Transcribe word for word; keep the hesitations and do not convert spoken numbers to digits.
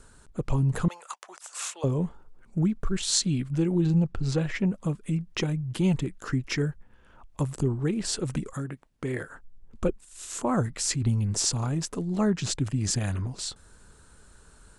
Upon coming up with the floe, we perceived that it was in the possession of a gigantic creature of the race of the Arctic bear, but far exceeding in size the largest of these animals.